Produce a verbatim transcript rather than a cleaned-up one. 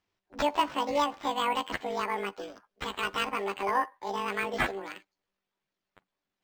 Jo preferia fer veure que estudiava al matí, ja que la tarda amb la calor era de mal dissimular.